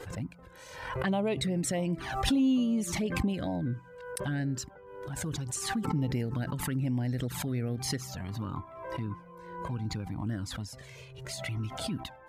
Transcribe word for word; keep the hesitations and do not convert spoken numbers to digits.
I think. And I wrote to him saying, please take me on. And I thought I'd sweeten the deal by offering him my little four-year-old sister as well, who, according to everyone else, was extremely cute.